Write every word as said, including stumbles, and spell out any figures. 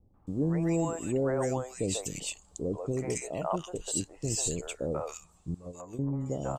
Union Railway Station, located opposite the center of Maroondah